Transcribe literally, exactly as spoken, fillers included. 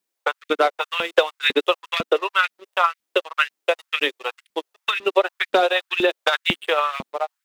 pentru că dacă noi dăm înțelegător cu toată lumea, atunci nu suntem organizați nicio regulă. Deci conductorii nu vor respecta regulile, dar nici aparatul